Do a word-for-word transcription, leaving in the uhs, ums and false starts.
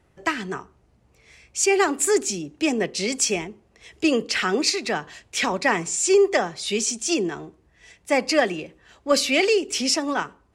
大脑，先让自己变得值钱，并尝试着挑战新的学习技能。在这里，我学历提升了，